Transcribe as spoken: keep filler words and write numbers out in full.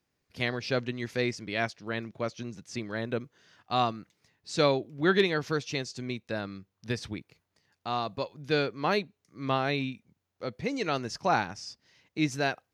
camera shoved in your face and be asked random questions that seem random. Um, so we're getting our first chance to meet them this week. Uh, but the my my opinion on this class is that